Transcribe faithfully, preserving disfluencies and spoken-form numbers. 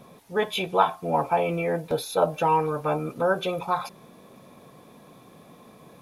Ritchie Blackmore pioneered the subgenre of emerging classics.